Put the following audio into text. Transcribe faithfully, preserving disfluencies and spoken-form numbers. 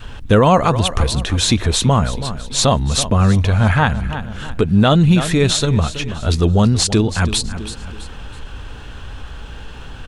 There are others present who seek her smiles, some aspiring to her hand, but none he fears so much as the one still absent.